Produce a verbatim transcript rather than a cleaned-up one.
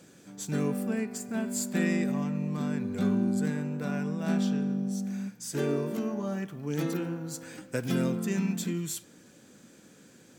Snowflakes that stay on my nose and eyelashes, silver white winters that melt into spring.